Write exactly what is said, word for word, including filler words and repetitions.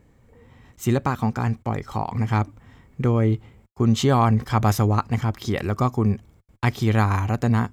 ศิลปะของการปล่อยของนะครับโดยคุณชิออนคาบาสวะนะครับเขียนแล้วก็คุณอากิระรัตนะ